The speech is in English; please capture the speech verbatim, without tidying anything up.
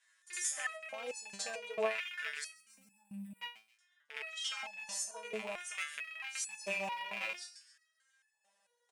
Eyes and turned away, shyness only wears off in the absence of our eyes.